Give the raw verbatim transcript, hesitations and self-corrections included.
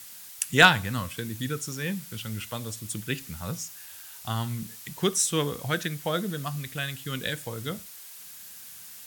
Ja, genau. Schön, dich wiederzusehen. Ich bin schon gespannt, was du zu berichten hast. Ähm, kurz zur heutigen Folge. Wir machen eine kleine Q und A-Folge.